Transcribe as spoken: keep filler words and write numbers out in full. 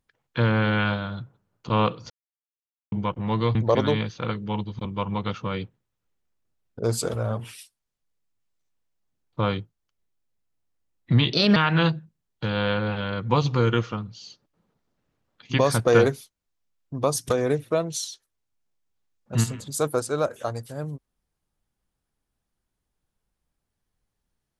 آه... طيب، برمجة ممكن برضو. إيه أسألك برضو في البرمجة شوية. اسأل يا عم. طيب، مي- ايه معنى باس باي ريفرنس؟ أكيد باس باي خدتها. ريف باس باي ريفرنس. بس انت مم. بتسأل في أسئلة يعني فاهم.